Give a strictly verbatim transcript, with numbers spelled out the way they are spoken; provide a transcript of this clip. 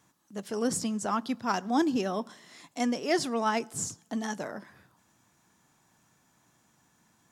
The Philistines occupied one hill and the Israelites another.